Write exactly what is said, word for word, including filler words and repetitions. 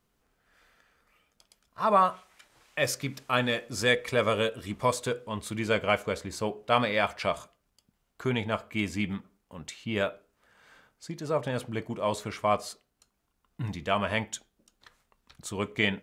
Aber es gibt eine sehr clevere Riposte und zu dieser greift Wesley So. Dame E acht Schach, König nach G sieben und hier sieht es auf den ersten Blick gut aus für Schwarz. Die Dame hängt, zurückgehen,